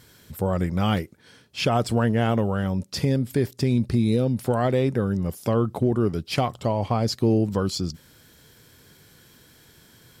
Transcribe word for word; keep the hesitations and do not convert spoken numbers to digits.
Friday night. Shots rang out around ten fifteen p.m. Friday during the third quarter of the Choctaw High School versus